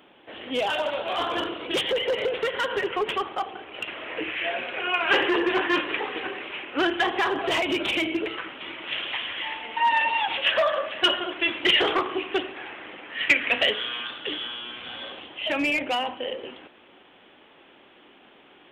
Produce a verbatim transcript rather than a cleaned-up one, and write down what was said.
Yeah. Let's back outside again. Good. Show me your glasses.